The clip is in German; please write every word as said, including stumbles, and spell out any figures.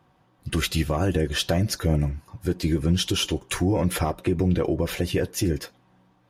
Durch die Wahl der Gesteinskörnung wird die gewünschte Struktur und Farbgebung der Oberfläche erzielt.